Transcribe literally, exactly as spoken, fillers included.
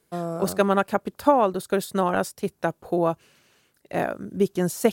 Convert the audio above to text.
Uh. Och ska man ha kapital, då ska du snarast titta på eh, vilken sektor